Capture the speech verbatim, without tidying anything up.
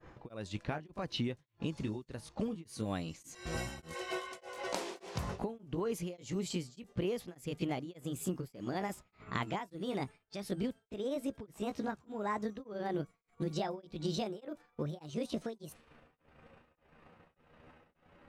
sequelas de cardiopatia, entre outras condições. Com dois reajustes de preço nas refinarias em cinco semanas, a gasolina já subiu treze por cento no acumulado do ano. No dia oito de janeiro, o reajuste foi de